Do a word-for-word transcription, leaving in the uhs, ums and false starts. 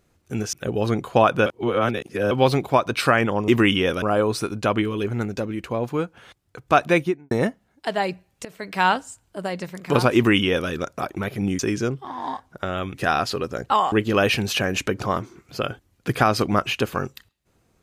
And this, it wasn't quite the it wasn't quite the train on every year the rails that the W eleven and the W twelve were, but they're getting there. Are they different cars? Are they different cars? Well, it's like every year they like, like make a new season um, car sort of thing. Oh. Regulations change big time, so the cars look much different.